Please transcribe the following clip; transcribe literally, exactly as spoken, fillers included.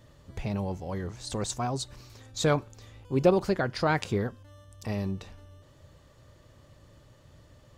panel of all your source files. So we double click our track here, and